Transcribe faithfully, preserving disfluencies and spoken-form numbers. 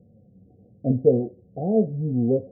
And so as you look